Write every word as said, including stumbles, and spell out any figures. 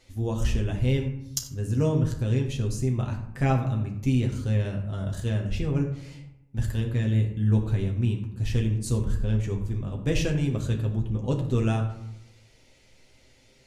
דיווח שלהם, וזה לא מחקרים שעושים מעקב אמיתי אחרי, אחרי האנשים, אבל מחקרים כאלה לא קיימים. קשה למצוא מחקרים שעוקבים הרבה שנים אחרי כמות מאוד גדולה